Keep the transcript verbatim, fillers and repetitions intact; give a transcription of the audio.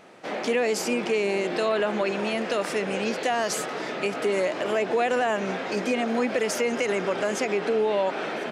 Quiero decir que todos los movimientos feministas este, recuerdan y tienen muy presente la importancia que tuvo